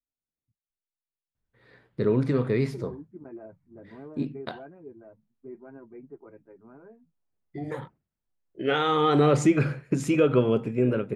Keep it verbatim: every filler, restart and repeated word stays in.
De lo último que he ¿Viste la visto. última, la, la nueva de Y, Blade ah, Runner, de la Blade Runner dos mil cuarenta y nueve? no, no, no, sigo, sigo como teniendo la